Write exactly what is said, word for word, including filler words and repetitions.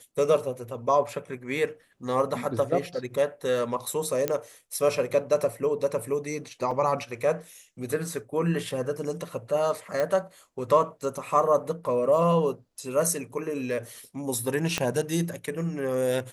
تقدر تتبعه بشكل كبير النهارده. حتى في بالظبط. شركات آه، مخصوصه هنا اسمها شركات داتا فلو. الداتا فلو دي عباره عن شركات بتمسك كل الشهادات اللي انت خدتها في حياتك، وتقعد تتحرى الدقه وراها، وتراسل كل ال- مصدرين الشهادات دي، يتاكدوا ان